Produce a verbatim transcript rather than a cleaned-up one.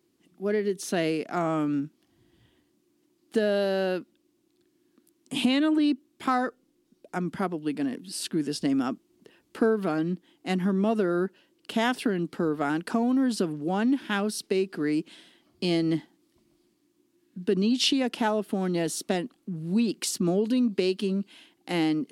what did it say? Um, the Hanley Par, I'm probably going to screw this name up, Purvan, and her mother, Catherine Purvan, co-owners of One House Bakery in Benicia, California, spent weeks molding, baking, and